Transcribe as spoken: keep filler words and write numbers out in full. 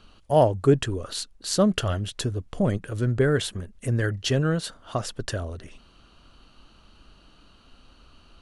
all good to us, sometimes to the point of embarrassment in their generous hospitality.